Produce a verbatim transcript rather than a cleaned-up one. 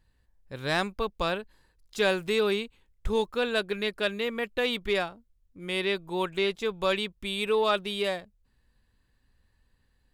Ramp पर चलदे होई ठोकर लग्गने कन्नै में ढेई पेआ। मेरे गोडे च बड़ी पीड़ होआ दी ऐ।